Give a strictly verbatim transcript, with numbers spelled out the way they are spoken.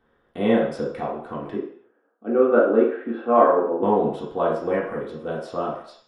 And, said Cavalcanti, I know that Lake Fusaro alone supplies lampreys of that size.